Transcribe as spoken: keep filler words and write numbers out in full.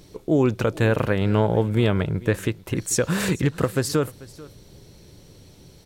ultraterreno, ovviamente fittizio. Il professor